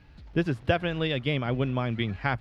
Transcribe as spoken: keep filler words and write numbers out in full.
This is definitely a game I wouldn't mind being half